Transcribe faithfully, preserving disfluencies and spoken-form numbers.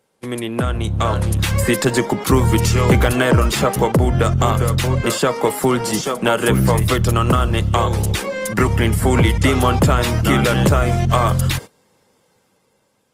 Mimi ni nani ah uh. Sihitaji kuprove it Piga nairo nishakwa buda ah uh. Nishakwa fulji na refa veto na nane ah uh. Brooklyn fully demon time killer time ah uh.